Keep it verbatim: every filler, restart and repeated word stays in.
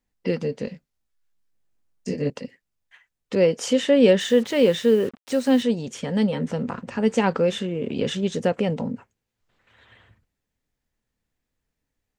对对对对对对对，其实也是，这也是就算是以前的年份吧，它的价格是也是一直在变动的。